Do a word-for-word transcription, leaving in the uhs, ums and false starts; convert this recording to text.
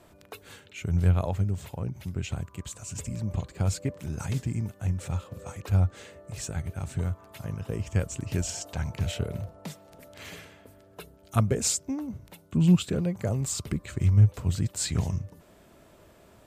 Schön wäre auch, wenn du Freunden Bescheid gibst, dass es diesen Podcast gibt. Leite ihn einfach weiter. Ich sage dafür ein recht herzliches Dankeschön. Am besten, du suchst dir eine ganz bequeme Position.